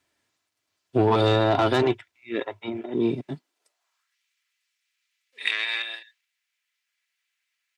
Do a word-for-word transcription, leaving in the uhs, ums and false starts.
وأغاني كتير قديمة ليه. آه،